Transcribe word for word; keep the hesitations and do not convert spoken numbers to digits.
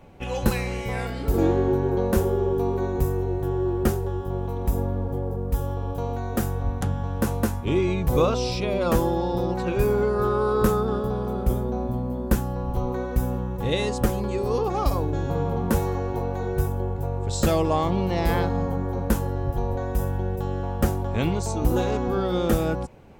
A bus shelter has been your home for so long now, and the celebrity